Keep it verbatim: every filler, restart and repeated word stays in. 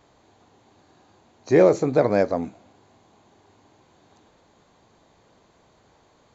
дело с интернетом